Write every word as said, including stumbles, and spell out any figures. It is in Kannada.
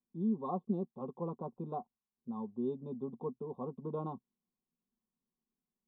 ಈ ವಾಸನೆ ತಡ್ಕೊಳಕ್ಕಾಗ್ತಿಲ್ಲ. ನಾವು ಬೇಗನೆ ದುಡ್ಡು ಕೊಟ್ಟು ಹೊರಟು ಬಿಡೋಣ.